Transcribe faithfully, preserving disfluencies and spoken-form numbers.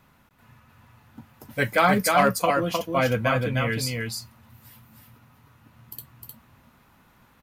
The guides, the guides are published, are published by the Mountaineers. By the Mountaineers.